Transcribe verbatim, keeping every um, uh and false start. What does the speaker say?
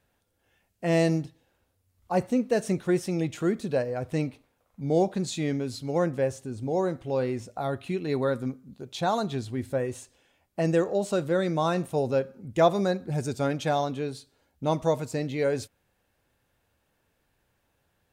And I think that's increasingly true today. I think more consumers, more investors, more employees are acutely aware of the, the challenges we face. And they're also very mindful that government has its own challenges, nonprofits, N G Os.